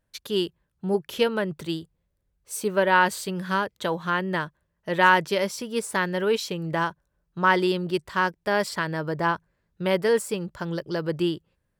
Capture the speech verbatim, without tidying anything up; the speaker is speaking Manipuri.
ꯀꯤ ꯃꯨꯈ꯭ꯌ ꯃꯟꯇ꯭ꯔꯤ ꯁꯤꯕꯔꯥꯖ ꯁꯤꯡꯍ ꯆꯧꯍꯥꯟꯅ ꯔꯥꯖ꯭ꯌ ꯑꯁꯤꯒꯤ ꯁꯥꯟꯅꯔꯣꯏꯁꯤꯡꯗ ꯃꯥꯂꯦꯝꯒꯤ ꯊꯥꯛꯇ ꯁꯥꯟꯅꯕꯗ ꯃꯦꯗꯜꯁꯤꯡ ꯐꯪꯂꯛꯂꯕꯗꯤ